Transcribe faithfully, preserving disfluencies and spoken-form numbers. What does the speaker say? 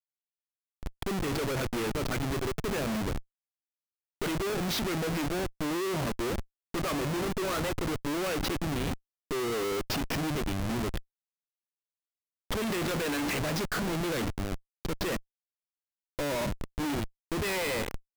대접을 하기 위해서 자기들을 초대하는 것. 그리고 음식을 먹이고 보호하고, 그 다음에 먹는 동안에 그를 보호할 책임이 그 주인에게 있는 거죠. 본 대접에는 세 가지 큰 의미가 있습니다. 첫째, 어, 이 고대